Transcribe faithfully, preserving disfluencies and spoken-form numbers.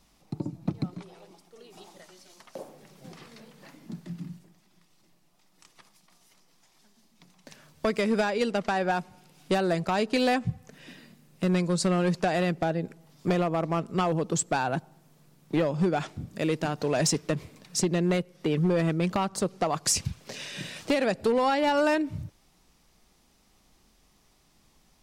Oikein hyvää iltapäivää jälleen kaikille. Ennen kuin sanon yhtään enempää, niin meillä on varmaan nauhoitus päällä. Joo, hyvä. Eli tämä tulee sitten sinne nettiin myöhemmin katsottavaksi. Tervetuloa jälleen.